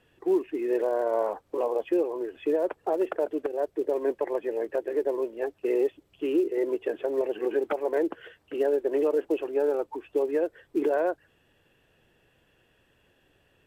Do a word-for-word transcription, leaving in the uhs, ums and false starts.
curs i de la col·laboració de la universitat ha d'estar tutelat totalment per la Generalitat de Catalunya, que és qui, eh, mitjançant la resolució del Parlament, qui ha de tenir la responsabilitat de la custòdia i la